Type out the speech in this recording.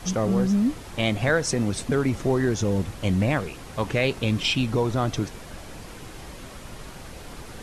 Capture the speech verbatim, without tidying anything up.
Star Wars. Mm-hmm. And Harrison was thirty-four years old and married, okay? And she goes on to